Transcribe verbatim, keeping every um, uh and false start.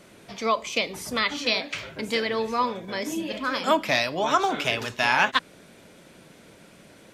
drop shit and smash shit and do it all wrong most of the time. Okay, well, I'm okay with that.